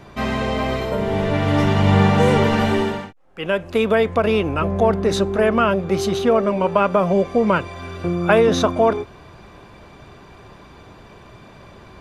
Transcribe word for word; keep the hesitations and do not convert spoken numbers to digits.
Pinagtibay pa rin ng Korte Suprema ang desisyon ng mababang hukuman. Ayon sa Korte